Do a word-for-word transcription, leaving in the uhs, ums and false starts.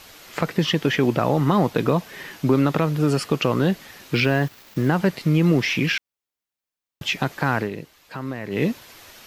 faktycznie to się udało. Mało tego, byłem naprawdę zaskoczony, że nawet nie musisz Akary kamery